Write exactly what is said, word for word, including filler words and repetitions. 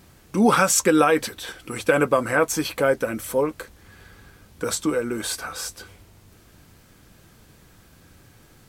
Du hast geleitet durch deine Barmherzigkeit dein Volk, das du erlöst hast.